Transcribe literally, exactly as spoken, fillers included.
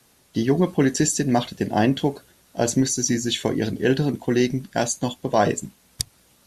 Die junge Polizistin machte den Eindruck, als müsste sie sich vor ihren älteren Kollegen erst noch beweisen.